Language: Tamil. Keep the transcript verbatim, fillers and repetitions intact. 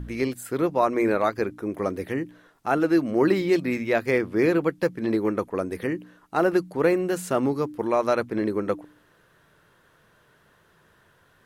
சிறுபான்மையினராக இருக்கும் குழந்தைகள் அல்லது மொழியியல் ரீதியாக வேறுபட்ட பின்னணி கொண்ட குழந்தைகள் அல்லது குறைந்த சமூக பொருளாதார பின்னணி கொண்ட